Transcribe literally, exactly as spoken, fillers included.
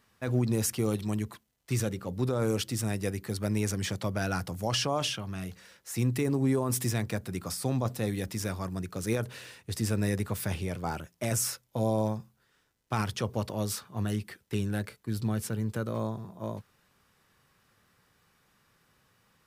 meg úgy néz ki, hogy mondjuk tizedik a Budaörs, tizenegyedik közben nézem is a tabellát a Vasas, amely szintén újonc, tizenkettedik a Szombathely, ugye tizenharmadik az Érd, és tizennegyedik a Fehérvár. Ez a pár csapat az, amelyik tényleg küzd majd szerinted a... a...